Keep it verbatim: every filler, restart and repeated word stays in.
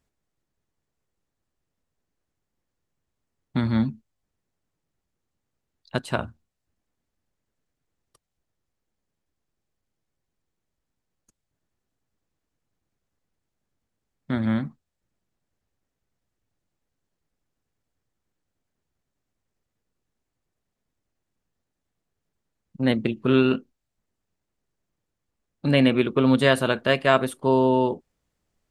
हम्म हम्म। अच्छा। हम्म हम्म। नहीं बिल्कुल। नहीं नहीं, बिल्कुल मुझे ऐसा लगता है कि आप इसको